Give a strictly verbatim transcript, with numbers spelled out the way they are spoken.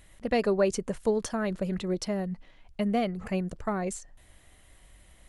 The beggar waited the full time for him to return, and then claimed the prize.